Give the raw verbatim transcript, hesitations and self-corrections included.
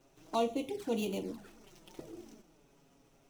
অল্প একটু ছড়িয়ে দেব।